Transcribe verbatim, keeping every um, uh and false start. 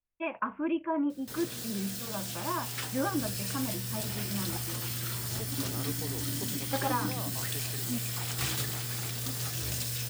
で、アフリカに行くっていう人だったら、ルワンダってかなり最適なんですよ。そっか、なるほど。だから、うん、